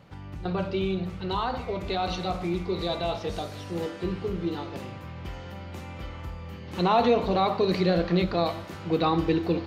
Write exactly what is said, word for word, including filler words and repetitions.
Number तीन, अनाज और तैयारशुदा फीड को ज़्यादा अरसे तक स्टोर बिल्कुल भी ना करें। अनाज और खुराक को ज़ख़ीरा रखने का गोदाम बिल्कुल